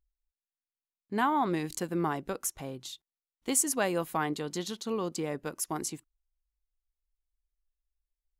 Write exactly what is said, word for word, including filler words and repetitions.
Now I'll move to the My Books page. This is where you'll find your digital audiobooks once you've